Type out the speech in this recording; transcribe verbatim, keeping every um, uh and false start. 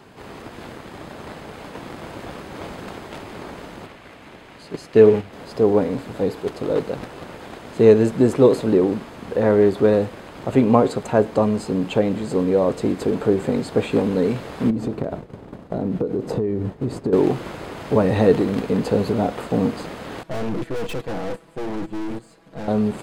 So still, still waiting for Facebook to load that. So yeah, there's, there's lots of little areas where I think Microsoft has done some changes on the R T to improve things, especially on the Music app. Um, but the two is still way ahead in, in terms of app performance. Um, if you want to check out our full reviews um,